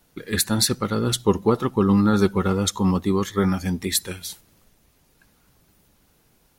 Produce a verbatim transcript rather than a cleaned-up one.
Están separadas por cuatro columnas decoradas con motivos renacentistas.